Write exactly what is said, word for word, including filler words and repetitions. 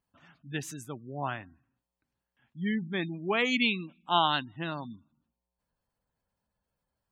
This is the one. You've been waiting on Him.